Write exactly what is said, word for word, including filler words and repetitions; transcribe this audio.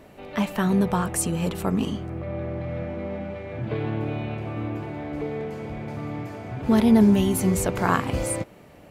I found the box you hid for me. What an amazing surprise.